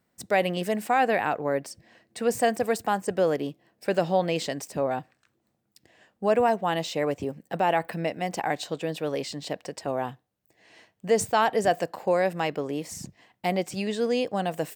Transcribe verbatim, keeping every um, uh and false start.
spreading even farther outwards to a sense of responsibility for the whole nation's Torah. What do I want to share with you about our commitment to our children's relationship to Torah? This thought is at the core of my beliefs, and it's usually one of the